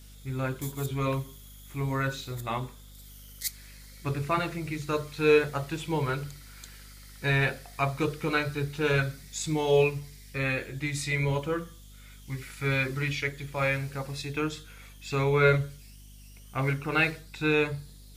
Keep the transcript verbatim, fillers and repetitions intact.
Will I took as well fluorescent lamp. But the funny thing is that uh, at this moment uh, I've got connected a small uh, D C motor with uh, bridge rectifier and capacitors. So uh, I will connect uh,